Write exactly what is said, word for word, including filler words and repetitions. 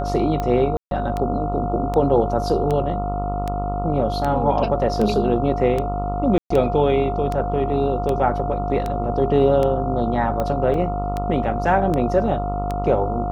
sĩ như thế là cũng cũng cũng côn đồ thật sự luôn đấy. Không hiểu sao ừ, họ có thể xử sự được như thế. Nhưng bình thường tôi tôi thật tôi đưa tôi vào trong bệnh viện là tôi đưa người nhà vào trong đấy ấy. Mình cảm giác là mình rất là kiểu